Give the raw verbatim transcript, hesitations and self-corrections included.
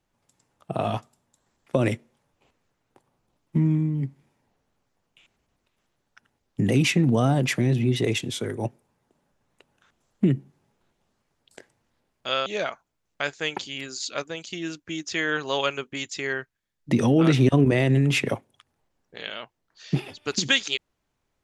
Ah, funny. Hmm. Nationwide Transmutation Circle. Hmm. Uh, yeah. I think he's I think he's B tier, low end of B tier. The Uh, oldest young man in the show. yeah. But speaking